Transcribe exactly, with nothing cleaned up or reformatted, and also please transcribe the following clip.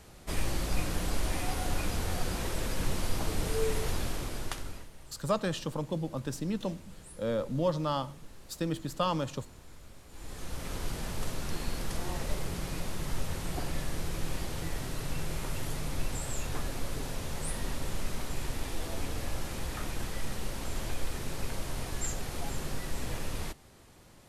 Сказати, що Франко був антисемітом, можна з тими ж підставами, що